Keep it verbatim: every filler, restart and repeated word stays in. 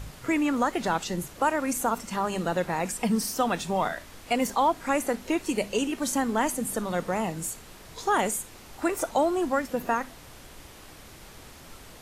premium luggage options, buttery soft Italian leather bags, and so much more. And is all priced at fifty to eighty percent less than similar brands. Plus, Quince only works with fact